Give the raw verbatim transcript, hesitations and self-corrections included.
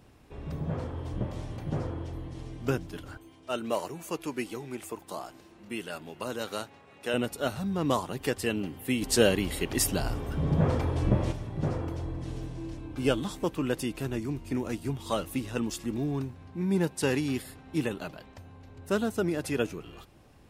بدر المعروفة بيوم الفرقان بلا مبالغة كانت أهم معركة في تاريخ الإسلام. هي اللحظة التي كان يمكن أن يمحى فيها المسلمون من التاريخ إلى الأبد. ثلاثمائة رجل